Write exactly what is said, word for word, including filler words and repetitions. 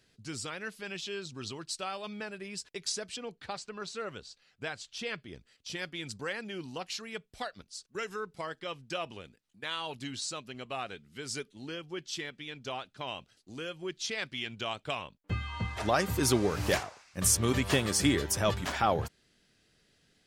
Designer finishes, resort-style amenities, exceptional customer service. That's Champion. Champion's brand new luxury apartments. River Park of Dublin. Now do something about it. Visit live with champion dot com. live with champion dot com. Life is a workout, and Smoothie King is here to help you power